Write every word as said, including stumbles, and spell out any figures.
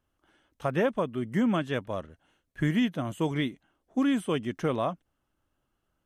타데파도 규마제발 퓨리탄 소그리 후리소기 트라